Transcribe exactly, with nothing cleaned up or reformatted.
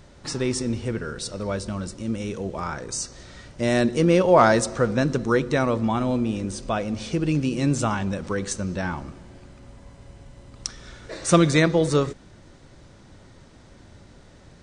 oxidase inhibitors, otherwise known as M A O Is. And M A O Is prevent the breakdown of monoamines by inhibiting the enzyme that breaks them down. Some examples of